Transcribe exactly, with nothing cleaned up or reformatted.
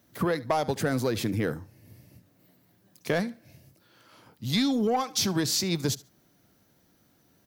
correct Bible translation here. Okay? You want to receive this